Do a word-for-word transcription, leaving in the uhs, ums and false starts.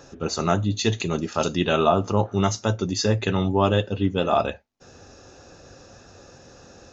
i personaggi cerchino di far dire all'altro un aspetto di sé che non vuole rivelare.